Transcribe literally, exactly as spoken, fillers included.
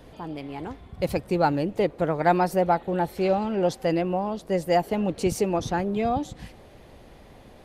pandemia, ¿no? Efectivamente, programas de vacunación los tenemos desde hace muchísimos años.